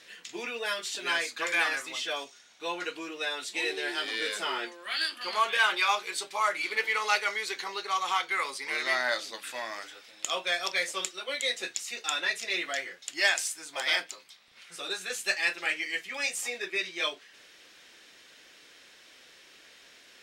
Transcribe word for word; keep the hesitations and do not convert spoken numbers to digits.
Voodoo Lounge tonight. Yes, come down, Nasty everyone. Show. Go over to Voodoo Lounge, get in there, have yeah. a good time. Come on down, y'all. It's a party. Even if you don't like our music, come look at all the hot girls. You know what I mean? We're gonna have some fun. Okay, okay. So we're getting to uh, nineteen eighty right here. Yes, this is my okay. anthem. So this this is the anthem right here. If you ain't seen the video.